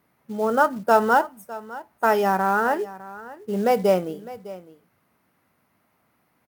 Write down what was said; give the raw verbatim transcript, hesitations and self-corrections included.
منظمة طيران المدني